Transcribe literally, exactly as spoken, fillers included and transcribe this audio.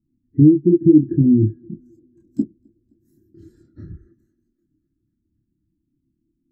Here's the code card.